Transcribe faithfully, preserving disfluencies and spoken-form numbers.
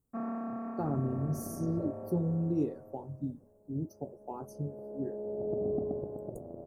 大明思宗烈皇帝吴宠华亲夫人。